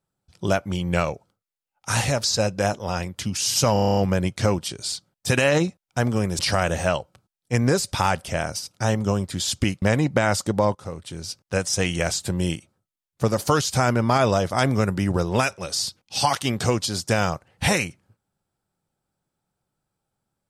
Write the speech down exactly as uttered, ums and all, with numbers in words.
let me know. I have said that line to so many coaches. Today, I'm going to try to help. In this podcast, I am going to speak many basketball coaches that say yes to me. For the first time in my life, I'm going to be relentless, hawking coaches down. Hey,